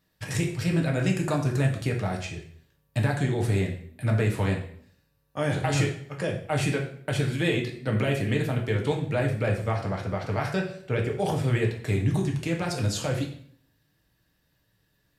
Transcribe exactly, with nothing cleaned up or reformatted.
Op een gegeven moment aan de linkerkant een klein parkeerplaatsje. En daar kun je overheen. En dan ben je voorin. Oh ja, dus als, je, okay. als, je dat, als je dat weet, dan blijf je in het midden van de peloton blijven, blijven wachten, wachten, wachten, wachten. Doordat je ongeveer weet, oké, okay, nu komt die parkeerplaats en dan schuif je